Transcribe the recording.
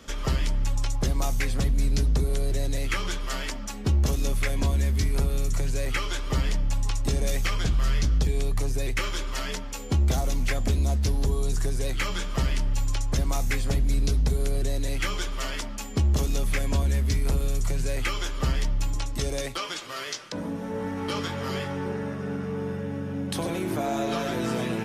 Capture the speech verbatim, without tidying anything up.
Then my bitch make me look good and they love it, right? Put a flame on every hood cause they love it, right? Yeah, they love it, right? Chill cause they love it, right? Got them jumping out the woods cause they love it, right? Then my bitch make me look good and they love it, right? Put a flame on every hood cause they love it, right? Yeah, they love it, right? Love it, right? twenty-five letters